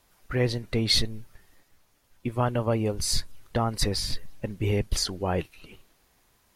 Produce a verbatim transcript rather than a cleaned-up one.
Presentation: Ivanova yells, dances, and behaves wildly.